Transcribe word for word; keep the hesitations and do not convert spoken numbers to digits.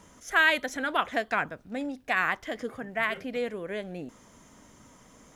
ใช่แต่ฉันต้องบอกเธอก่อนแบบไม่มีการ์ดเธอคือคนแรกที่ได้รู้เรื่องนี้